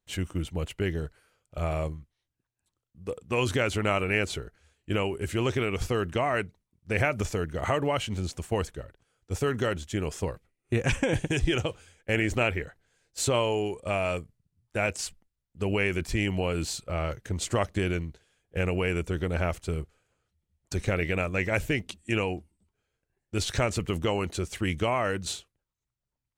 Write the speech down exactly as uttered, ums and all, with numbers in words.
Chukwu's much bigger. Um, th- those guys are not an answer. You know, if you're looking at a third guard, they had the third guard. Howard Washington's the fourth guard. The third guard is Geno Thorpe. Yeah. You know, and he's not here. So uh, that's the way the team was uh, constructed, and, and a way that they're going to have to to kind of get on. Like, I think, you know, this concept of going to three guards